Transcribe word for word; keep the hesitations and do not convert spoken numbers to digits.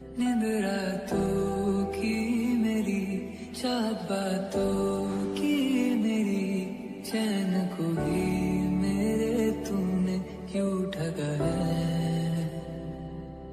नींद रातों की मेरी, चाहत बातों की मेरी, चैन को भी मेरे तूने क्यों ठगा है।